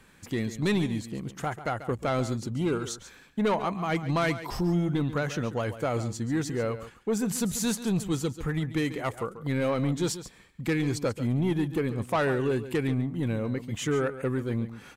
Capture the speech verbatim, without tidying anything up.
games, many of these games track back for thousands of years. You know, my my crude impression of life thousands of years ago was that subsistence was a pretty big effort. You know, I mean, just getting the stuff you needed, getting the fire lit, getting, you know, making sure everything